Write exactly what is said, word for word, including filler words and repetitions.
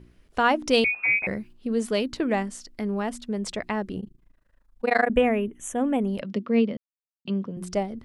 Five days later, he was laid to rest in Westminster Abbey, where are buried so many of the greatest of England's dead.